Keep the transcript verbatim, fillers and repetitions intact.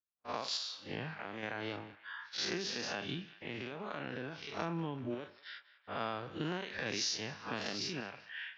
Oh, ya kamera yang D S L R yang dilakukan adalah kita membuat uh, narik garisnya, nah, sinar